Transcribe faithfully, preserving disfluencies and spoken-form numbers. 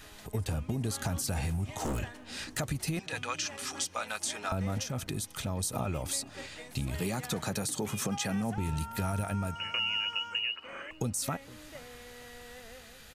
unter Bundeskanzler Helmut Kohl. Kapitän der deutschen Fußballnationalmannschaft ist Klaus Allofs. Die Reaktorkatastrophe von Tschernobyl liegt gerade einmal und zwei